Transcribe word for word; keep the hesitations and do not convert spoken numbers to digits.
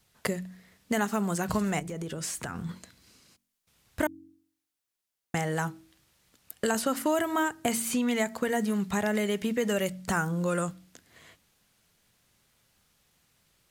nella famosa commedia di Rostand. Lamella. La sua forma è simile a quella di un parallelepipedo rettangolo.